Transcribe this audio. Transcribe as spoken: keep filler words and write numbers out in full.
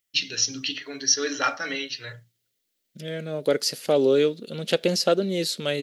assim, do que, que aconteceu exatamente, né? É, não, agora que você falou, eu, eu não tinha pensado nisso, mas